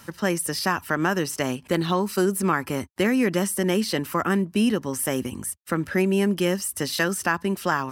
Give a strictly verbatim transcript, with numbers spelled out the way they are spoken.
place to shop for Mother's Day than Whole Foods Market. They're your destination for unbeatable savings, from premium gifts to show-stopping flowers.